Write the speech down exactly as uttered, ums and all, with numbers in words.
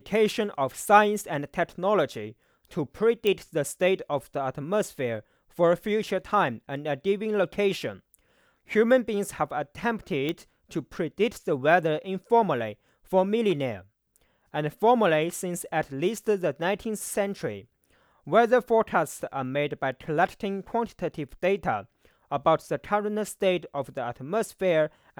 application of science and technology to predict the state of the atmosphere for a future time and a given location. Human beings have attempted to predict the weather informally for millennia, and formally since at least the nineteenth century. Weather forecasts are made by collecting quantitative data about the current state of the atmosphere